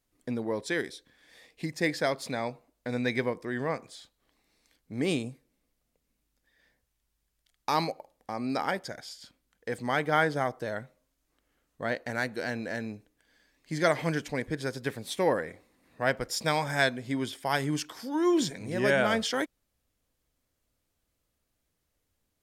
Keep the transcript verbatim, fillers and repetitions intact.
in the World Series. He takes out Snell, and then they give up three runs. Me, I'm I'm the eye test. If my guy's out there, right, and I and and he's got one hundred twenty pitches, that's a different story, right? But Snell had he was five, he was cruising. He had yeah. like nine strikes.